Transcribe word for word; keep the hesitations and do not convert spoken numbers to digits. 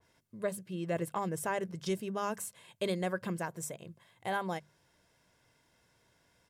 recipe that is on the side of the Jiffy box, and it never comes out the same. And I'm like,